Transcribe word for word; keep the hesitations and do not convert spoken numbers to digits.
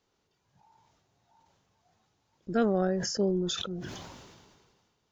давай солнышко